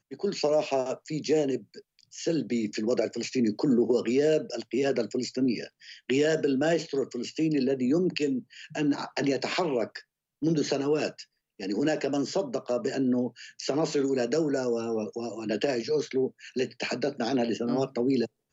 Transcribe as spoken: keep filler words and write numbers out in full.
بكل صراحة في جانب سلبي في الوضع الفلسطيني كله، هو غياب القيادة الفلسطينية، غياب المايسترو الفلسطيني الذي يمكن أن أن يتحرك منذ سنوات. يعني هناك من صدق بأنه سنصل إلى دولة ونتائج أوسلو التي تحدثنا عنها لسنوات طويلة